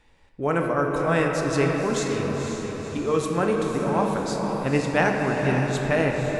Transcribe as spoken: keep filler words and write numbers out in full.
One of our clients is a horse dealer. He owes money to the office and is backward in his pay.